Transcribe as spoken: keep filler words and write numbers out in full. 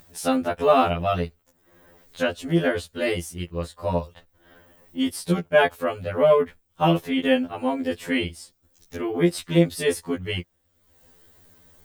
Santa Clara Valley. Judge Miller's place it was called. It stood back from the road, half hidden among the trees, through which glimpses could be